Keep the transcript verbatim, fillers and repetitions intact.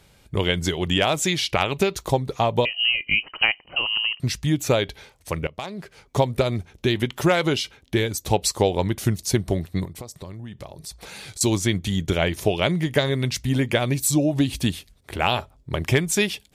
Norense Odiase startet, kommt aber in Spielzeit. Von der Bank kommt dann David Kravish, der ist Topscorer mit fünfzehn Punkten und fast neun Rebounds. So sind die drei vorangegangenen Spiele gar nicht so wichtig. Klar, man kennt sich,